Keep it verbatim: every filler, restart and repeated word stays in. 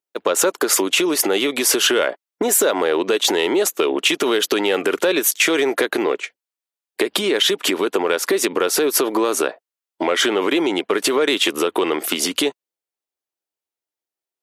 Посадка случилась на юге США. Не самое удачное место, учитывая, что неандерталец черен как ночь. Какие ошибки в этом рассказе бросаются в глаза? Машина времени противоречит законам физики.